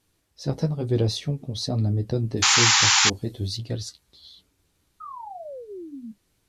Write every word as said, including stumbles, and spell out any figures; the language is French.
Certaines révélations concernent la méthode des feuilles perforées de Zygalski.